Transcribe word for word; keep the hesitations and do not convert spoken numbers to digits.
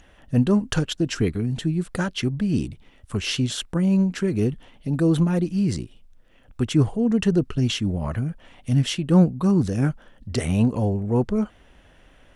And don't touch the trigger until you've got your bead, for she's spring-triggered and goes mighty easy. But you hold her to the place you want her, and if she don't go there, dang old roper,